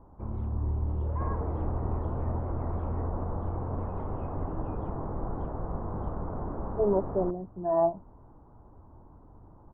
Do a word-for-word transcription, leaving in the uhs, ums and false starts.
Emociones nada.